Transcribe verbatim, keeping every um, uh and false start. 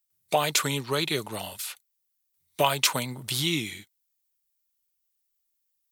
By-twin radiograph, by-twin view.